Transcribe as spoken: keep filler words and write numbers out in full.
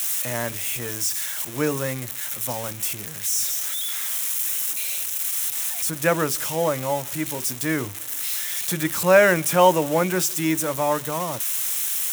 and his willing volunteers. So Deborah is calling all people to do, to declare and tell the wondrous deeds of our God.